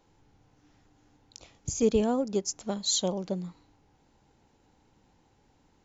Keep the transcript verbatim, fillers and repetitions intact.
сериал детство шелдона